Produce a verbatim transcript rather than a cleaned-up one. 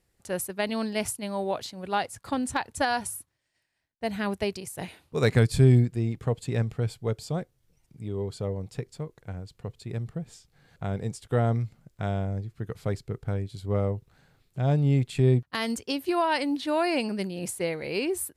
us. If anyone listening or watching would like to contact us, then how would they do so? Well, they go to the Property Empress website. You're also on TikTok as Property Empress, and Instagram. Uh, you've got a Facebook page as well, and YouTube. And if you are enjoying the new series,